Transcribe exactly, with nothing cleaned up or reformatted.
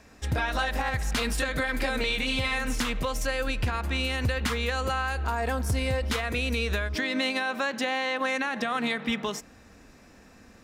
Bad life hacks, Instagram comedians. People say we copy and agree a lot. I don't see it, yeah me neither. Dreaming of a day when I don't hear people